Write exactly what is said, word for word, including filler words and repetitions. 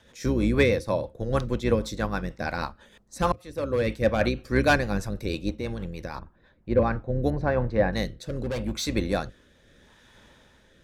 주의회에서 공원부지로 지정함에 따라 상업시설로의 개발이 불가능한 상태이기 때문입니다. 이러한 공공사용 제한은 천구백육십일 년